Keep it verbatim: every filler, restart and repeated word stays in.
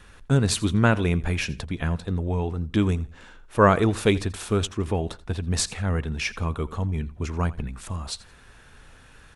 Ernest was madly impatient to be out in the world and doing, for our ill-fated first revolt that had miscarried in the Chicago Commune was ripening fast.